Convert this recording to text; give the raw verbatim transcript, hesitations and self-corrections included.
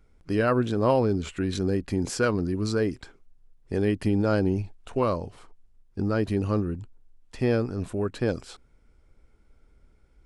The average in all industries in eighteen seventy was eight. In eighteen ninety, twelve. In nineteen hundred, ten and four-tenths.